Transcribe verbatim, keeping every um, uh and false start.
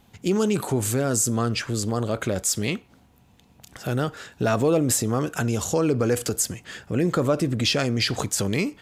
אם אני קובע זמן שהוא זמן רק לעצמי, לעבוד על משימה, אני יכול לבלף את עצמי. אבל אם קבעתי פגישה עם מישהו חיצוני,